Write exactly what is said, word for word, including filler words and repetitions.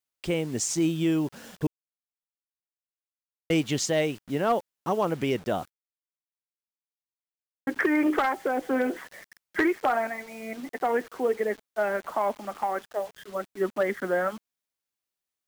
came to see you, who made you say, you know, I want to be a duck? Recruiting process is pretty fun. I mean, it's always cool to get a, a call from a college coach who wants you to play for them.